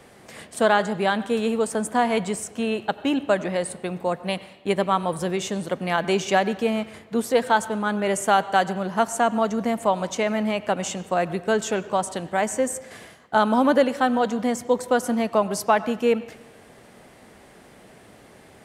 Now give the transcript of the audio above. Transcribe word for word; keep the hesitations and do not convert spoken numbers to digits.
स्वराज अभियान के यही वो संस्था है जिसकी अपील पर जो है सुप्रीम कोर्ट ने ये तमाम ऑब्जर्वेशंस और अपने आदेश जारी किए हैं। दूसरे खास मेहमान मेरे साथ ताजुल हक साहब मौजूद हैं, फॉर्मर चेयरमैन हैं commission for agricultural cost and prices. Mohammad Ali Khan मौजूद हैं, स्पोक्स पर्सन हैं कांग्रेस पार्टी के।